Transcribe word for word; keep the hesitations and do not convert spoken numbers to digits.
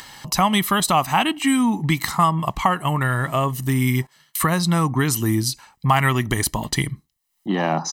Tell me, first off, how did you become a part owner of the Fresno Grizzlies minor league baseball team? Yeah,